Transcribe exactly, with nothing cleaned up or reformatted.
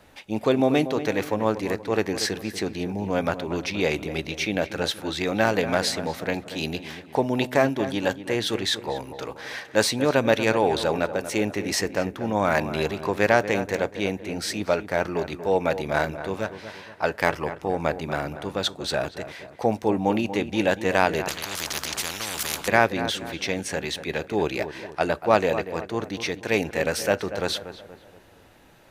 In quel momento telefonò al direttore del servizio di immunoematologia e di medicina trasfusionale Massimo Franchini, comunicandogli l'atteso riscontro. La signora Maria Rosa, una paziente di settantuno anni, ricoverata in terapia intensiva al Carlo di Poma di Mantova, al Carlo Poma di Mantova, scusate, con polmonite bilaterale grave insufficienza respiratoria, alla quale alle quattordici e trenta era stato trasferito